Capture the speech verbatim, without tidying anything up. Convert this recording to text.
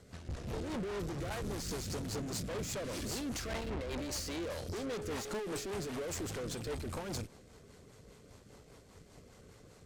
We build the guidance systems in the space shuttles. We train Navy SEALs. We make those cool machines at grocery stores that take your coins and